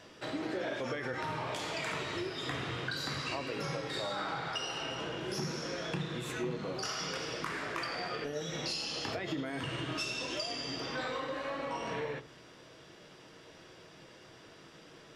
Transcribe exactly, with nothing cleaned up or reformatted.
Okay. Go bigger. I'll make a play call. You steal though. Thank you, man.